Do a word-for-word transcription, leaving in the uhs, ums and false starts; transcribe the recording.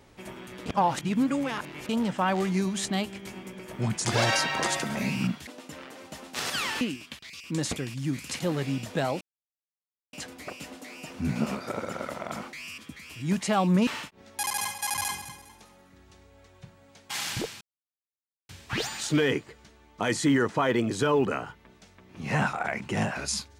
Oh, you do asking if I were you, Snake? What's that supposed to mean? Hey, Mister Utility Belt. You tell me. Snake, I see you're fighting Zelda. Yeah, I guess.